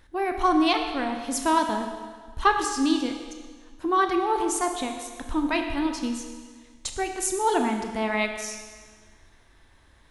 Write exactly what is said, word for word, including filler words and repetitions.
Whereupon the Emperor, his father, published an edict commanding all his subjects, upon great penalties, to break the smaller end of their eggs.